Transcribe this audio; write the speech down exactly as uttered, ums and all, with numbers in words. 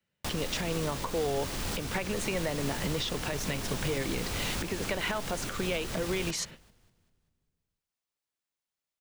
Looking at training our core in pregnancy and then in that initial postnatal period, because it's going to help us create a really